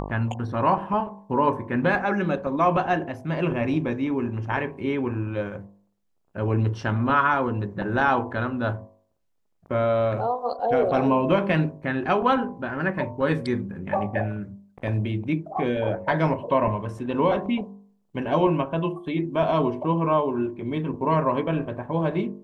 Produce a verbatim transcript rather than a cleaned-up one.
كان بصراحة خرافي. كان بقى قبل ما يطلعوا بقى الأسماء الغريبة دي والمش عارف إيه وال... والمتشمعة والمدلعة والكلام ده. ف... اه ف- ايوه ايوه. فالموضوع كان كان الأول بأمانة كان كويس جدا يعني. كان كان بيديك آه، حاجة محترمة. بس دلوقتي من أول ما خدوا الصيت بقى والشهرة والكمية الفروع الرهيبة اللي فتحوها دي،